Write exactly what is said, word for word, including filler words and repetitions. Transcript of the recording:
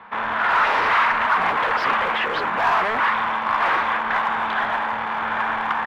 I took some pictures about it.